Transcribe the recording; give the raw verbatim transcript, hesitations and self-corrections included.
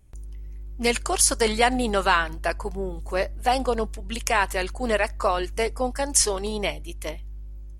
Nel corso degli anni novanta, comunque, vengono pubblicate alcune raccolte con canzoni inedite.